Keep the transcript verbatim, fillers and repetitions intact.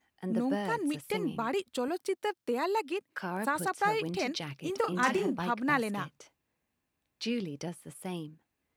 ᱱᱚᱝᱠᱟᱱ ᱢᱤᱫᱴᱟᱝ ᱵᱟᱹᱲᱤᱡ ᱪᱚᱞᱚᱛ ᱪᱤᱛᱟᱹᱨ ᱛᱮᱭᱟᱨ ᱞᱟᱹᱜᱤᱫ ᱥᱟᱥᱟᱯᱲᱟᱣᱤᱡ ᱴᱷᱮᱱ ᱤᱧ ᱫᱚ ᱟᱹᱰᱤᱧ ᱵᱷᱟᱵᱽᱱᱟ ᱞᱮᱱᱟ ᱾ Julie does the same.